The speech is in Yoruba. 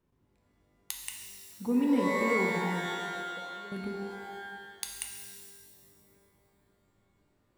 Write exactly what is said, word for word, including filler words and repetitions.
Gómìnà ìpínlẹ̀ Ògùn ni Ọ̀gbẹ́ni Abiodun.